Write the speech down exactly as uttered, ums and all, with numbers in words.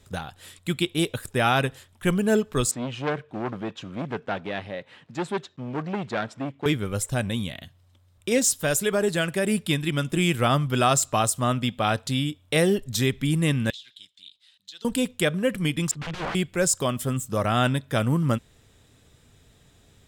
ਦਾ, ਕਿਉਂਕਿ ਇਹ ਅਖਤਿਆਰ criminal procedure code ਵਿੱਚ ਵੀ ਦਿੱਤਾ ਗਿਆ ਹੈ, ਜਿਸ ਵਿੱਚ ਮੁੱਢਲੀ ਜਾਂਚ ਦੀ ਕੋਈ ਵਿਵਸਥਾ ਨਹੀਂ ਹੈ। ਇਸ ਫੈਸਲੇ ਬਾਰੇ ਜਾਣਕਾਰੀ ਕੇਂਦਰੀ ਮੰਤਰੀ ਰਾਮ ਵਿਲਾਸ ਪਾਸਵਾਨ ਦੀ ਪਾਰਟੀ ਐਲ ਜੇ ਪੀ ਨੇ ਨਸ਼ਰ ਕੀਤੀ, ਜਦੋਂ ਕਿ ਕੈਬਨਿਟ ਮੀਟਿੰਗ ਸੰਬੰਧੀ ਪ੍ਰੈਸ ਕਾਨਫਰੰਸ ਦੌਰਾਨ ਕਾਨੂੰਨ ਮੰਤਰੀ